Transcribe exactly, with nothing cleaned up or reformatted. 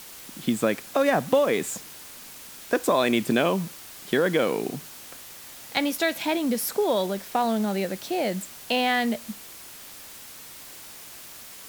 he's like, oh yeah, boys. That's all I need to know. Here I go. And he starts heading to school, like following all the other kids. And